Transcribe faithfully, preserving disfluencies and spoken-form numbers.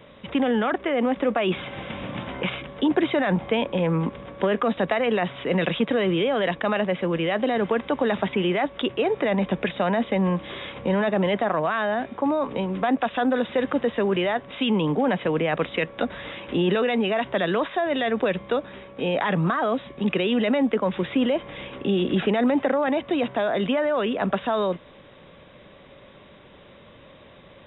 Destino el norte de nuestro país. Es impresionante eh, poder constatar en, las, en el registro de video de las cámaras de seguridad del aeropuerto con la facilidad que entran estas personas en, en una camioneta robada, cómo eh, van pasando los cercos de seguridad, sin ninguna seguridad por cierto, y logran llegar hasta la losa del aeropuerto eh, armados increíblemente con fusiles y, y finalmente roban esto y hasta el día de hoy han pasado